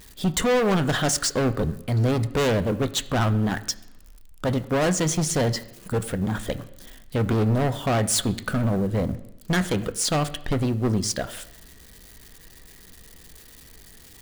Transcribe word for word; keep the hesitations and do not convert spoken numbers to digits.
He tore one of the husks open and laid bare the rich brown nut. But it was, as he said, good for nothing, there being no hard, sweet kernel within, nothing but soft, pithy, woolly stuff.